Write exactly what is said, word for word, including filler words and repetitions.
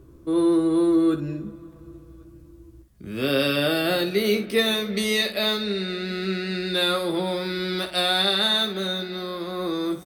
ذلك بأنهم آمنوا